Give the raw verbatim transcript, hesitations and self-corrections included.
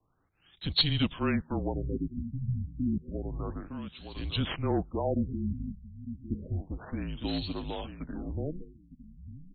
Continue to pray for one another, one another, and just know God is able to save those that are lost. Amen.